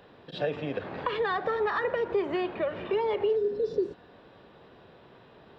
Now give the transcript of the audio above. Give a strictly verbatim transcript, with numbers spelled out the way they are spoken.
مش هيفيدك. احنا قطعنا اربع تذاكر. يا نبيل مفيش